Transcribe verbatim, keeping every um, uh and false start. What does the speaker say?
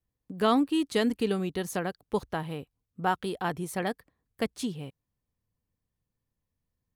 گاؤں کی چند کلومیٹر سڑک پختہ ہے باقی آدھی سڑک کچی ہے ۔